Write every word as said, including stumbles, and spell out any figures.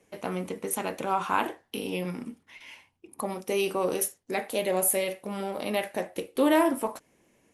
inmediatamente empezar a trabajar. Em, como te digo, es, la quiero hacer como en arquitectura, enfocada